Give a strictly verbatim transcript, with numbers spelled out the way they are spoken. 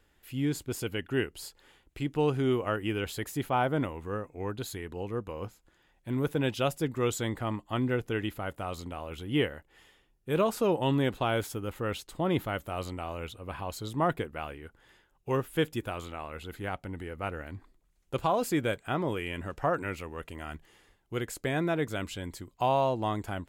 few specific groups, people who are either sixty-five and over or disabled or both, and with an adjusted gross income under thirty-five thousand dollars a year. It also only applies to the first twenty-five thousand dollars of a house's market value, or fifty thousand dollars if you happen to be a veteran. The policy that Emily and her partners are working on would expand that exemption to all longtime